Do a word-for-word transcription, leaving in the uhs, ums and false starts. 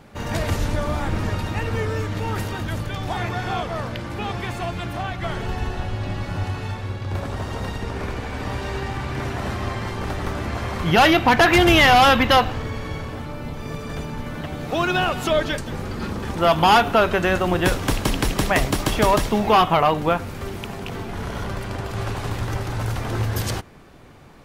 Enemy reinforcements! There's no way around! Focus on the Tiger! यार ये फटा क्यों नहीं है यार अभी तक? Point him out, Sergeant! Mark करके दे तो मुझे। मैं श्योर तू कहाँ खड़ा हुआ है?